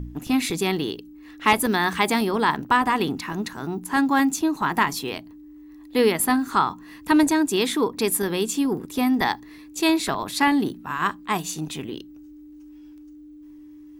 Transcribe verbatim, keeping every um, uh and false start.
两天时间里，孩子们还将游览八达岭长城，参观清华大学。六月三号，他们将结束这次为期五天的牵手山里娃爱心之旅。